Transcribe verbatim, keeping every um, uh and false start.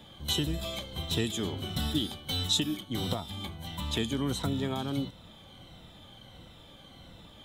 칠, 제주, 삐, 칠 이후다. 제주를 상징하는